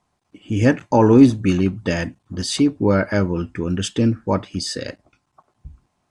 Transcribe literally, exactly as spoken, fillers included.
He had always believed that the sheep were able to understand what he said.